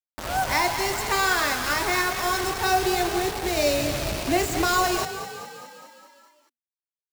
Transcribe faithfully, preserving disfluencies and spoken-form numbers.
At this time, I have on the podium with me Miss Molly